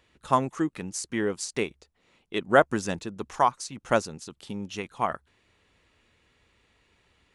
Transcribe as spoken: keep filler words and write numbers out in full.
Kongkruken's Spear of State. It represented the proxy presence of King Jakar.